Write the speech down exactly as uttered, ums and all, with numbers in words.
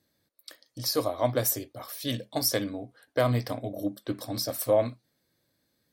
Il sera remplacé par Phil Anselmo, permettant au groupe de prendre sa forme.